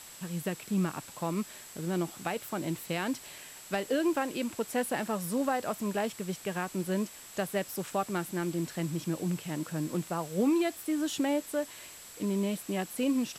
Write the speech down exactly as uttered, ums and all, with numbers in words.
Pariser Klimaabkommen. Da sind wir noch weit von entfernt, weil irgendwann eben Prozesse einfach so weit aus dem Gleichgewicht geraten sind, dass selbst Sofortmaßnahmen den Trend nicht mehr umkehren können. Und warum jetzt diese Schmelze? In den nächsten Jahrzehnten